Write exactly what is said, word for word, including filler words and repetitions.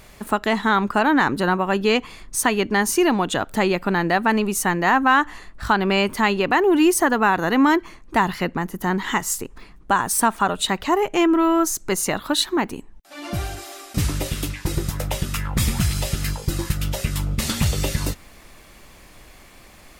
اتفاق همکارانم جناب آقای سید نصیر مجاب تهیه کننده و نویسنده و خانم طیبه نوری صدا بردارمان در خدمتتان هستیم. با سفر و چکر امروز بسیار خوش آمدین.